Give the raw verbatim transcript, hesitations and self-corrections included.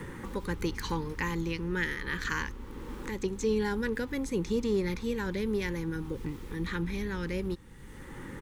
ปกติของการเลี้ยงหมานะคะแต่จริงๆแล้วมันก็เป็นสิ่งที่ดีนะที่เราได้มีอะไรมาบ่นมันทำให้เราได้มี